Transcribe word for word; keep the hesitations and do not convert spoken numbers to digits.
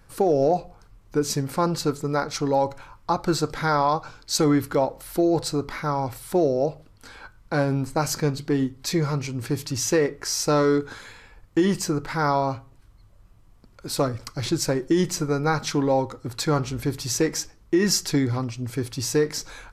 four that's in front of the natural log up as a power, so we've got four to the power four, and that's going to be two hundred fifty-six. So e to the power, sorry, I should say e to the natural log of two hundred fifty-six is two hundred fifty-six,